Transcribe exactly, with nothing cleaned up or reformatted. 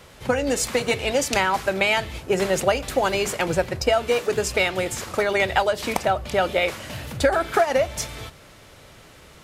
Putting the spigot in his mouth. The man is in his late twenties and was at the tailgate with his family. It's clearly an L S U tail- tailgate. To her credit,